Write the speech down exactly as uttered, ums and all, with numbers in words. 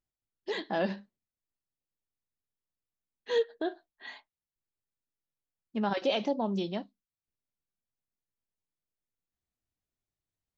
Ừ. Nhưng mà hồi trước em thích môn gì nhất?